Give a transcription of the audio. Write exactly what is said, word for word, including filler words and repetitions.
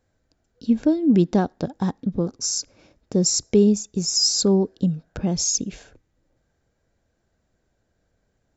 even without the artworks the space is so impressive